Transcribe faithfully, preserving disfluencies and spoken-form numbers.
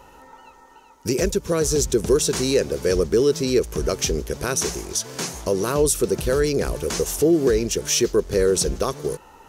The enterprise's diversity and availability of production capacities allows for the carrying out of the full range of ship repairs and dock work